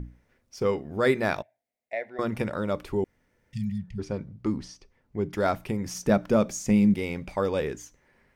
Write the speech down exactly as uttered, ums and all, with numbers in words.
So right now, everyone can earn up to a one hundred percent boost with DraftKings stepped up same game parlays.